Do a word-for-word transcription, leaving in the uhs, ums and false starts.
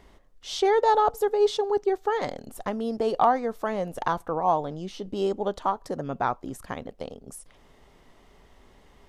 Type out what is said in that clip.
share that observation with your friends. I mean, they are your friends after all, and you should be able to talk to them about these kind of things.